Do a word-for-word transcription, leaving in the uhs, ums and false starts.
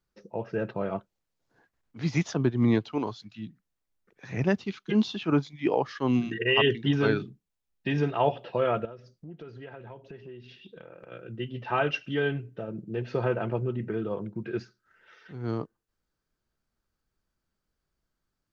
auch sehr teuer. Wie sieht es dann mit den Miniaturen aus? Sind die relativ günstig oder sind die auch schon Nee, die sind, die sind auch teuer. Das ist gut, dass wir halt hauptsächlich äh, digital spielen. Dann nimmst du halt einfach nur die Bilder und gut ist. Ja.